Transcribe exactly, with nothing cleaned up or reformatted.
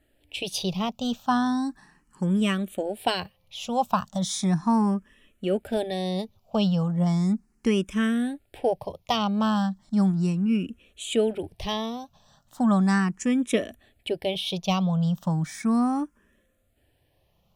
去其他地方弘扬佛法说法的时候，有可能会有人对他破口大骂，用言语羞辱他。富楼那尊者就跟释迦牟尼佛说，